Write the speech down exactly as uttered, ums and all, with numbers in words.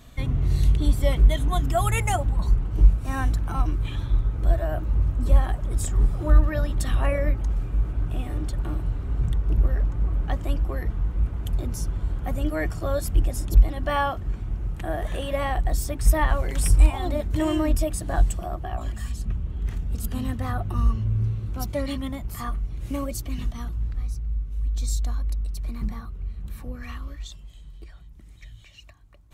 He said, this one's going to Noble. And, um, but, uh, yeah, it's, we're really tired. And, um, we're, I think we're, it's, I think we're close because it's been about, uh, eight, uh, six hours. And it normally takes about twelve hours. It's been about, um, about thirty minutes? About, no, it's been about, guys, we just stopped. It's been about four hours.